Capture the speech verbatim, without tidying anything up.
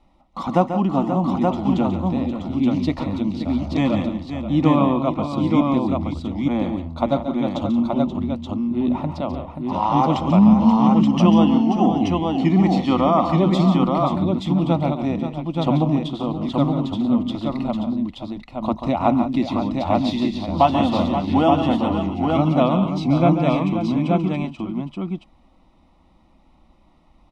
가닥불이 가다가 가닥 두 부장인데 이게 일제 강점기가 일어가 벌써 유입되고 벌써 유입되고 가닥불이가 전 가닥불이가 전 한자와 한자 이걸 전부 묻혀가지고 묻혀가지고 기름에 지져라 기름에 지져라 그거 두부전 할때 전분 묻혀서 전분 전분 묻혀서 이렇게 하면 묻혀서 이렇게 하면 겉에 안 으깨지고 겉에 안 지지지 맞아요 모양도 잘 잡아요 그런 다음 진간장에 진간장에 졸이면 쫄깃